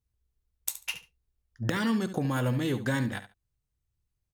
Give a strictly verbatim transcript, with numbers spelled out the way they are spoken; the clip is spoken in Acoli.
Dano me kumalo me Uganda